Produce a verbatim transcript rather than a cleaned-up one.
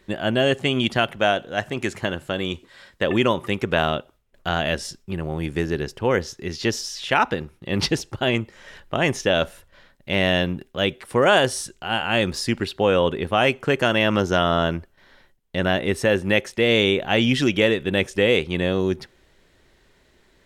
Another thing you talk about, I think is kind of funny that we don't think about uh, as, you know, when we visit as tourists is just shopping and just buying, buying stuff. And like for us, I, I am super spoiled. If I click on Amazon and I, it says next day, I usually get it the next day, you know.